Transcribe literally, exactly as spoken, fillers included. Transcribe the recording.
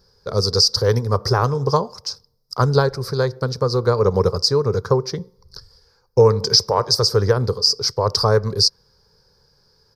Also das Training immer Planung braucht, Anleitung vielleicht manchmal sogar oder Moderation oder Coaching. Und Sport ist was völlig anderes. Sport treiben ist